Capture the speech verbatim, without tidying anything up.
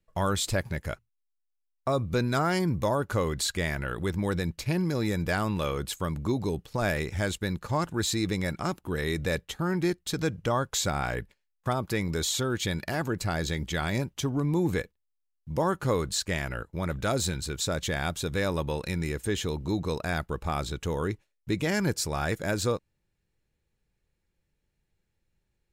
Ars Technica. A benign barcode scanner with more than ten million downloads from Google Play has been caught receiving an upgrade that turned it to the dark side, prompting the search and advertising giant to remove it. Barcode Scanner, one of dozens of such apps available in the official Google app repository, began its life as a